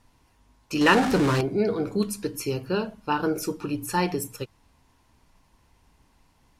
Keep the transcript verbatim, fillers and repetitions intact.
Die Landgemeinden und Gutsbezirke waren zu Polizeidistrikten.